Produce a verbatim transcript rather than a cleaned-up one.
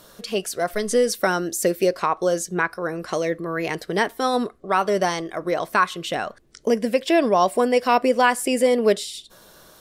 takes references from Sofia Coppola's macaroon-colored Marie Antoinette film rather than a real fashion show. Like the Victor and Rolf one they copied last season, which